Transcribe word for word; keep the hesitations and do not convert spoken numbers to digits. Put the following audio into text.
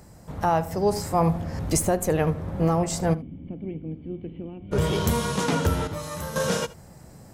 Философом, писателем, научным сотрудником Института философии.